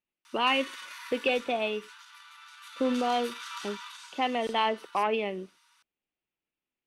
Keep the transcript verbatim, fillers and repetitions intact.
Wife, spaghetti, hummus, and caramelized onions.